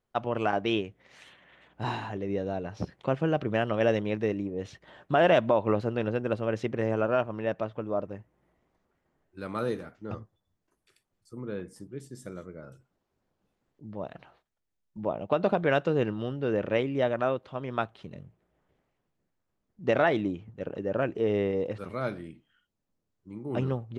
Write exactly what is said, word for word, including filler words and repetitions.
A por la D. Ah, le di a Dallas. ¿Cuál fue la primera novela de Miguel Delibes? Madre de Boj, Los Santos Inocentes, Los Hombres Siempre de la Rara, la familia de Pascual Duarte. La madera, no. Sombra del ciprés es alargada. Bueno, bueno. ¿Cuántos campeonatos del mundo de Rayleigh ha ganado Tommy McKinnon? De Riley, de, de Rally- eh, De esto. rally, Ay, ninguno. no,